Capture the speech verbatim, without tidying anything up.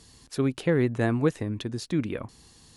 So he carried them with him to the studio.